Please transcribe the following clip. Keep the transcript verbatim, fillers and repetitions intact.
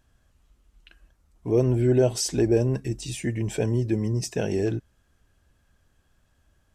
Von Wüllersleben est issu d'une famille de ministériels.